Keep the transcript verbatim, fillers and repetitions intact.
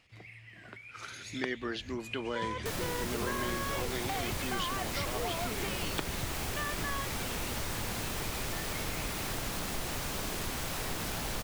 Neighbors moved away, and there remained only a few small shops.